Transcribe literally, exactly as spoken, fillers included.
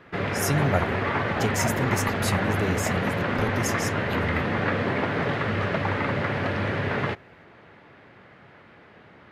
Sin embargo, ya existen descripciones de escenas de prótesis en Homero.